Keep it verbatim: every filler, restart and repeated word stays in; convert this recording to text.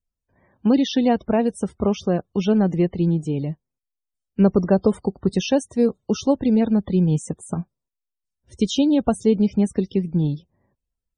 Мы решили отправиться в прошлое уже на две-три недели. На подготовку к путешествию ушло примерно три месяца. В течение последних нескольких дней